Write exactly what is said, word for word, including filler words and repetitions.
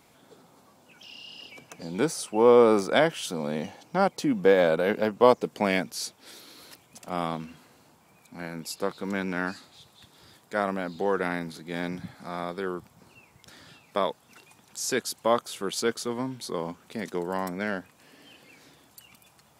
And this was actually not too bad. I, I bought the plants um, and stuck them in there. Got them at Bordines again. Uh, they were about six bucks for six of them, so can't go wrong there.